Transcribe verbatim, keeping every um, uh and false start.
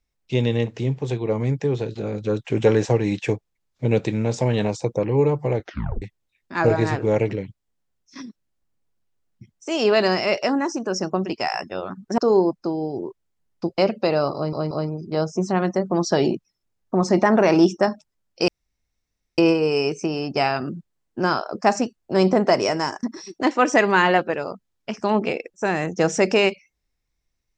tienen el tiempo seguramente, o sea, ya, ya, yo ya les habré dicho, bueno, tienen hasta mañana hasta tal hora para que, para que Hagan se algo. pueda arreglar. Sí, bueno, e- es una situación complicada. Yo, o sea, tu, tu, tu ver, pero hoy, hoy- hoy yo sinceramente como soy, como soy tan realista, eh, sí, ya no, casi no intentaría nada. No es por ser mala, pero es como que, ¿sabes? Yo sé que